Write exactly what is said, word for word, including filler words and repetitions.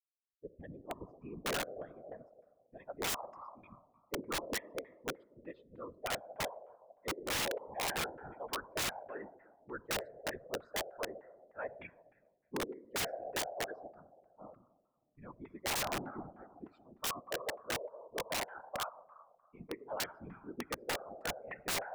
depending on the team they're playing against, depending on the offensive scheme, it will dictate which position those guys play. It will matter, you know, where Dak plays, where Jackson plays, where Seth plays, and I think with Jackson's athleticism, um, you know, he's a guy who traditionally plays a pro, go back and forth. He's a guy who's really good stuff on that and Jack.